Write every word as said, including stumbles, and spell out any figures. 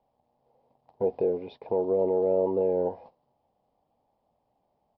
right there, just kind of run around there.